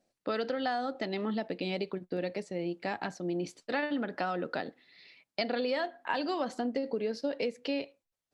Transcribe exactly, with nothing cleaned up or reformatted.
Por otro lado, tenemos la pequeña agricultura que se dedica a suministrar al mercado local. En realidad, algo bastante curioso es que